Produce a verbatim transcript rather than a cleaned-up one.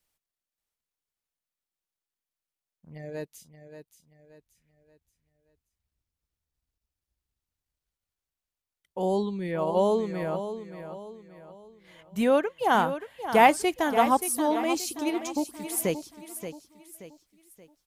Evet, evet, evet, evet, evet. Olmuyor, olmuyor, olmuyor, olmuyor. Diyorum ya, gerçekten rahatsız olma eşikleri çok yüksek.